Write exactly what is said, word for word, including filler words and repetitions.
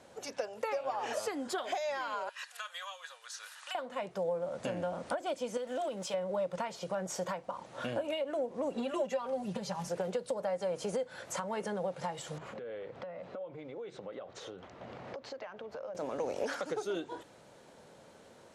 去等对吧？慎重。对啊。那棉花为什么不吃？量太多了，真的。嗯、而且其实录影前我也不太习惯吃太饱，嗯、因为录录一录就要录一个小时，可能就坐在这里，其实肠胃真的会不太舒服。对对。那文萍，你为什么要吃？不吃，等下肚子饿怎么录影？可是。